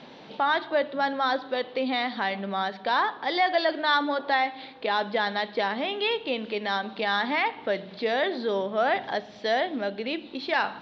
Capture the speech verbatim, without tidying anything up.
पांच वर्तमान पढ़ते हैं। हर अनुनासिक का अलग अलग नाम होता है। क्या आप जानना चाहेंगे कि इनके नाम क्या हैं? फज्र, जोहर, असर, मगरिब, इशा।